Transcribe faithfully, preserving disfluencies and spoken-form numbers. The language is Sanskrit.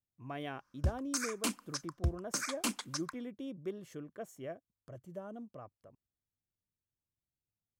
मया इदानीमेव त्रुटिपूर्णस्य युटिलिटी बिल् शुल्कस्य प्रतिदानं प्राप्तम्।